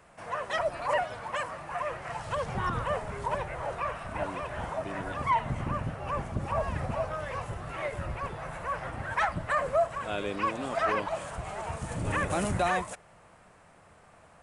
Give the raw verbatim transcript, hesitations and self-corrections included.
Dale, no, no, pero... Manu, dai.